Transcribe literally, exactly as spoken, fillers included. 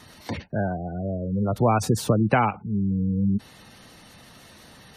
eh, nella tua sessualità mh,